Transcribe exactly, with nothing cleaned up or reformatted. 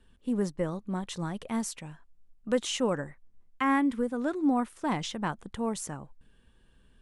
He was built much like Estra, but shorter, and with a little more flesh about the torso.